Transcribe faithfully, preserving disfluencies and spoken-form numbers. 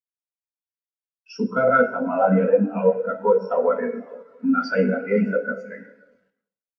Sukarra eta malariaren aurkako ezaugarria ditu, nasaigarria izateaz gain.